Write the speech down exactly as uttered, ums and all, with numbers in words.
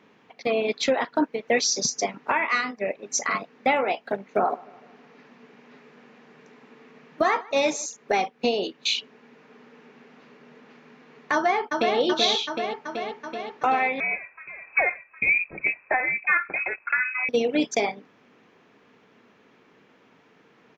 created through a computer system or under its direct control. What is web page? A web page or written